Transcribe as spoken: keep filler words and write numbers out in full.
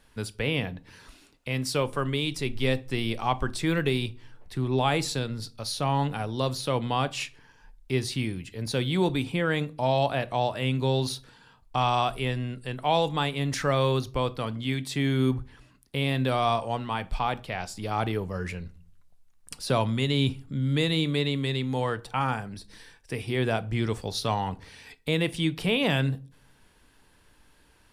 this band. And so for me to get the opportunity to license a song I love so much is huge. And so you will be hearing All at All Angles uh, in, in all of my intros, both on YouTube and uh, on my podcast, the audio version. So many, many, many, many more times to hear that beautiful song. And if you can,